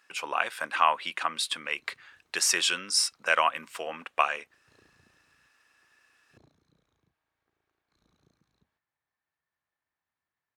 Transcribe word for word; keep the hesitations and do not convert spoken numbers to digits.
spiritual life and how he comes to make decisions that are informed by